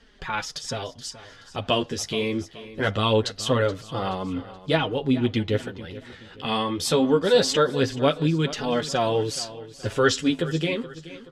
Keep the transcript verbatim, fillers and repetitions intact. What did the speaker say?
past selves about this game and about sort of, um, yeah, what we would do differently. Um, so we're going to start with what we would tell ourselves the first week of the game,